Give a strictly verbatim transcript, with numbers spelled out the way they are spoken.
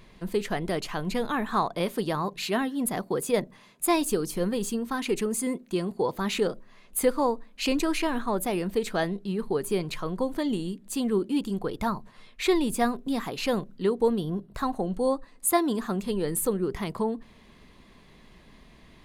飞船的长征二号 F 遥十二运载火箭在酒泉卫星发射中心点火发射。此后，神舟十二号载人飞船与火箭成功分离，进入预定轨道，顺利将聂海胜、刘伯明、汤洪波三名航天员送入太空。